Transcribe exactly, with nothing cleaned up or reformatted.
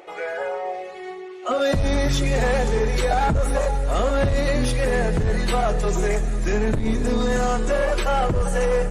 हमें इश्क है तेरी यादों से, हमें इश्क है तेरी बातों से, तेरे नींद में आते ख्वाबों से।